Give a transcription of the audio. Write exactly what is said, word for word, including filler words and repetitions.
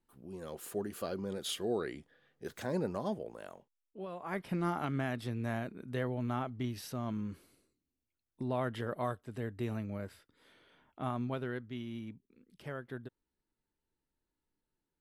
you know, forty-five minute story is kind of novel now. Well, I cannot imagine that there will not be some larger arc that they're dealing with, um, whether it be character